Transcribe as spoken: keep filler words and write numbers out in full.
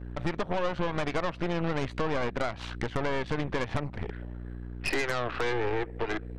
Ciertos jugadores sudamericanos tienen una historia detrás que suele ser interesante. Sí, no, fue por el